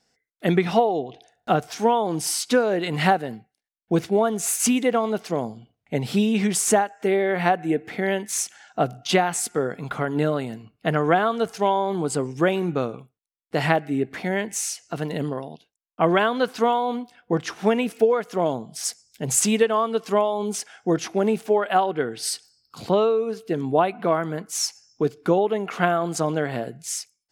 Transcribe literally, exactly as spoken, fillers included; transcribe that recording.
And behold, a throne stood in heaven, with one seated on the throne. And he who sat there had the appearance of jasper and carnelian. And around the throne was a rainbow that had the appearance of an emerald. Around the throne were twenty-four thrones, and seated on the thrones were twenty-four elders, clothed in white garments with golden crowns on their heads.